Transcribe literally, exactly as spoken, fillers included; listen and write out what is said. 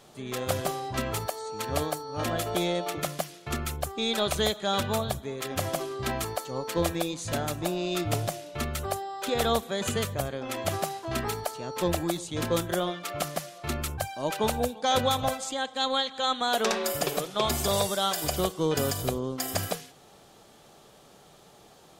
Dios, si no ama el tiempo y nos deja volver, yo con mis amigos quiero festejar, sea con whisky o con ron, o con un caguamón. Se acabó el camarón, pero nos sobra mucho corazón.